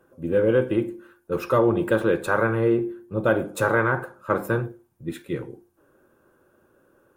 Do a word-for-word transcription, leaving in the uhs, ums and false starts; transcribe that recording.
Bide beretik, dauzkagun ikasle txarrenei notarik txarrenak jartzen dizkiegu.